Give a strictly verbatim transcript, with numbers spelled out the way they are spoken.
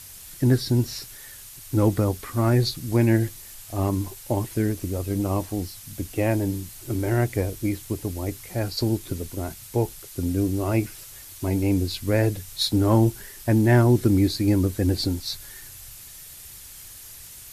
Innocence Nobel Prize winner, um, author. The other novels began in America, at least, with The White Castle, To the Black Book, The New Life, My Name is Red, Snow, and now The Museum of Innocence.